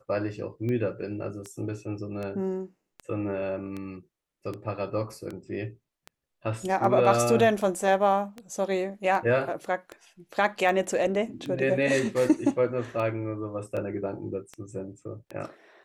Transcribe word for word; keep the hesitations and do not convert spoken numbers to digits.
weil ich auch müder bin. Also es ist ein bisschen so eine, Hm. so eine, so ein Paradox irgendwie. Hast Ja, du aber machst du da, denn von selber, sorry, ja, ja? äh, frag, frag gerne zu Ende, Nee, Entschuldige. nee, ich wollte ich wollt nur fragen, nur so, was deine Gedanken dazu sind. So, ja.